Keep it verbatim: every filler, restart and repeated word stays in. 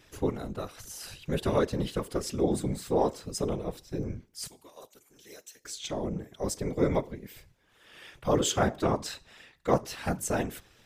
Phonandacht. Ich möchte heute nicht auf das Losungswort, sondern auf den zugeordneten Lehrtext schauen aus dem Römerbrief. Paulus schreibt dort: Gott hat sein